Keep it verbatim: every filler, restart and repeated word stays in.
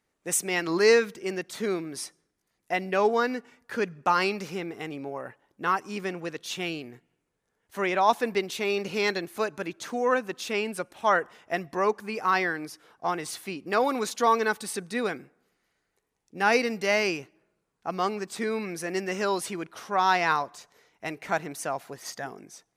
This man lived in the tombs, and no one could bind him anymore, not even with a chain. For he had often been chained hand and foot, but he tore the chains apart and broke the irons on his feet. No one was strong enough to subdue him. Night and day, among the tombs and in the hills, he would cry out and cut himself with stones.